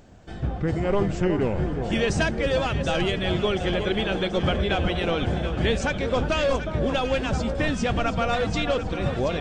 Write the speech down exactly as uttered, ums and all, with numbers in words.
Peñarol cero. Y de saque de banda viene el gol que le terminan de convertir a Peñarol. Del saque costado, una buena asistencia para Palavecino. Tres jugadores.